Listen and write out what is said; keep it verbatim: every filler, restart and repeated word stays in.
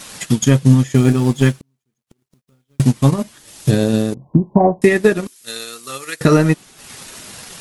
açılacak mı, şöyle olacak mı falan. Ee, bunu tavsiye ederim. Ee, Laura Calamity